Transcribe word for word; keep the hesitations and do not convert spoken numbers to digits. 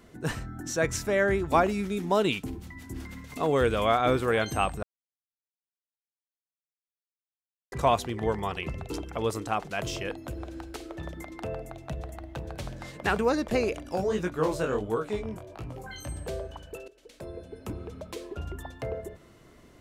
Sex fairy? Why do you need money? Don't worry though, I, I was already on top of that. It cost me more money. I was on top of that shit. Now, do I have to pay only the girls that are working?